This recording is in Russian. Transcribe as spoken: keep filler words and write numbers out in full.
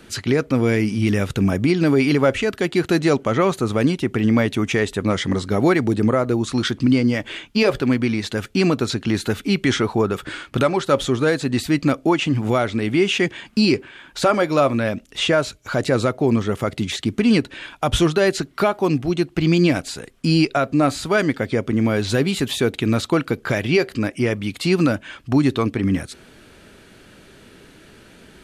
циклетного или автомобильного, или вообще от каких-то дел, пожалуйста, звоните, принимайте участие в нашем разговоре, будем рады услышать мнение и автомобилистов, и мотоциклистов, и пешеходов, потому что обсуждаются действительно очень важные вещи, и самое главное, сейчас, хотя закон уже фактически принят, обсуждается, как он будет применяться, и от нас с вами, как я понимаю, зависит все-таки, насколько корректно и объективно будет он применяться.